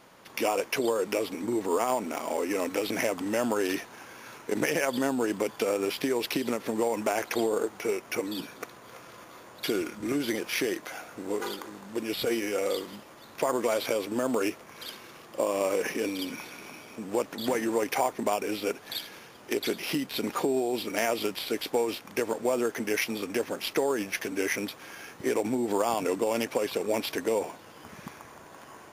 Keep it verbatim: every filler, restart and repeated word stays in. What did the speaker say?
got it to where it doesn't move around now. You know, it doesn't have memory. It may have memory, but uh, the steel's keeping it from going back to where to to, to losing its shape. When you say uh, fiberglass has memory, uh, in what what you're really talking about is that if it heats and cools, and as it's exposed to different weather conditions and different storage conditions, it'll move around. It'll go any place it wants to go.